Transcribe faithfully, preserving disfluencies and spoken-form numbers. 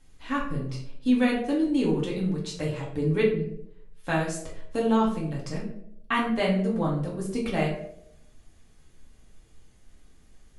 happened, he read them in the order in which they had been written. First the laughing letter, and then the one that was declared